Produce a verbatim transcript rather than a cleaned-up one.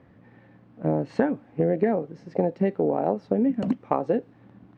Uh, so, here we go. This is going to take a while, so I may have to pause it.